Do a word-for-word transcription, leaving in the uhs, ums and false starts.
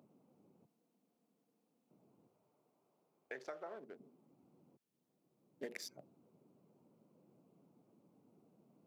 Exactamente. Exacto.